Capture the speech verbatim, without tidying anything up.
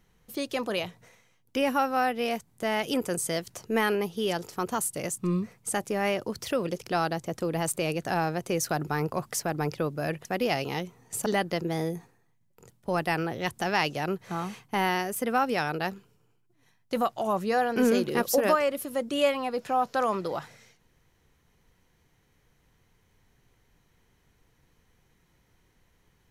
Fiken på det? Det har varit eh, intensivt men helt fantastiskt. Mm. Så att jag är otroligt glad att jag tog det här steget över till Swedbank och Swedbank Robur värderingar. Så ledde mig på den rätta vägen. Ja. Eh, så det var avgörande. Det var avgörande mm, säger du. Absolut. Och vad är det för värderingar vi pratar om då?